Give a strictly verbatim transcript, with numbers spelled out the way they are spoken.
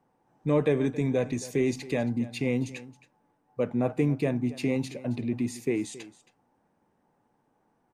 Not everything that is faced can be changed, but nothing can be changed until it is faced.